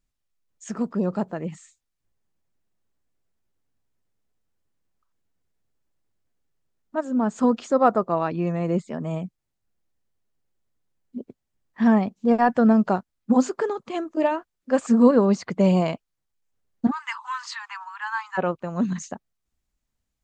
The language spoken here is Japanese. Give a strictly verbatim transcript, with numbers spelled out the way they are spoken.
すごく良かったです。まず、まあ、ソーキそばとかは有名ですよね。ではい。で、あとなんか、もずくの天ぷらがすごい美味しくて、なんで本州でも売らないんだろうって思いました。